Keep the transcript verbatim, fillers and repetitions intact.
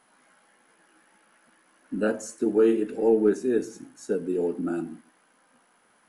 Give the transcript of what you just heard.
"That's the way it always is," said the old man.